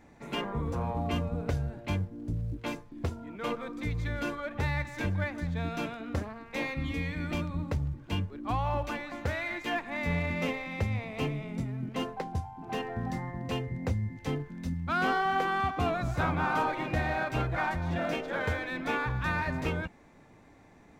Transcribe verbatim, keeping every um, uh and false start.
You know the teacher would ask a question, and you would always raise your hand. Oh, but somehow you never got your turn, and my eyes were